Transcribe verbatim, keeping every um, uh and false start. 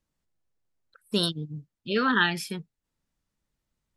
Sim, eu acho.